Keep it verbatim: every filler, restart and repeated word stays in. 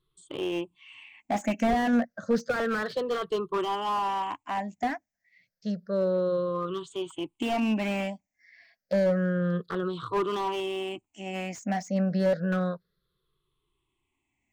Sí, las que quedan justo al margen de la temporada alta, tipo, no sé, septiembre, em, a lo mejor una vez que es más invierno,